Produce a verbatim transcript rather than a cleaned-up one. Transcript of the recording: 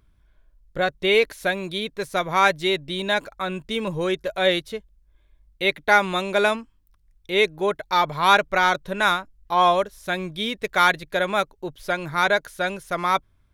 प्रत्येक सङ्गीत सभा जे दिनक अन्तिम होइत अछि, एकटा मङ्गलम, एक गोट आभार प्रार्थना आओर सङ्गीत कार्यक्रमक उपसंहारक सङ्ग समाप्त होइत अछि।